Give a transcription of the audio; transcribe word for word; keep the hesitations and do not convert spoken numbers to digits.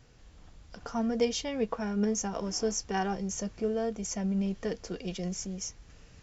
accommodation requirements are also spelled out in circular disseminated to agencies